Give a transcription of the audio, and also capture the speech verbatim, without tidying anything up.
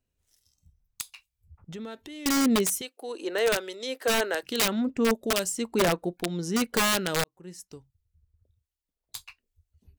Jumapili ni siku inayoaminika na kila mtu kuwa siku ya kupumzika na Wakristo.